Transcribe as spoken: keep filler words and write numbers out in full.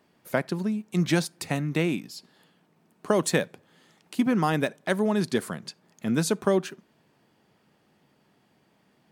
effectively in just ten days. Pro tip, keep in mind that everyone is different, and this approach